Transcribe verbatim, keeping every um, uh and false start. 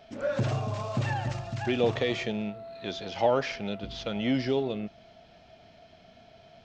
Relocation is, is harsh and it's unusual, and